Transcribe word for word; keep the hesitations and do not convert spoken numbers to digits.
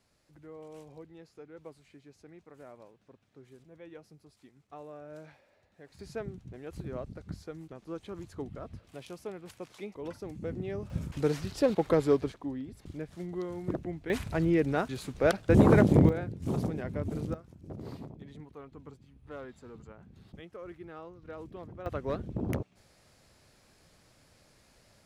Kdo hodně sleduje bazuši, že jsem ji prodával, protože nevěděl jsem, co s tím. Ale jak si jsem neměl co dělat, tak jsem na to začal víc koukat. Našel jsem nedostatky, kolo jsem upevnil, brzdič jsem pokazil trošku víc, nefungují mi pumpy, ani jedna, že super. Zadní teda funguje, aspoň nějaká brzda, i když motorem to brzdí velice dobře. Není to originál, v reálu to má vypadá takhle.